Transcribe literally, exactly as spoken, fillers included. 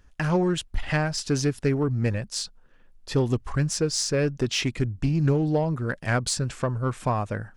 Hours passed as if they were minutes, till the princess said that she could be no longer absent from her father.